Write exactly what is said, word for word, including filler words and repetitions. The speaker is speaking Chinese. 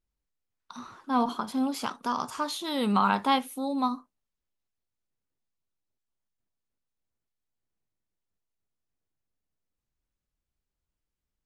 那我好像有想到，他是马尔代夫吗？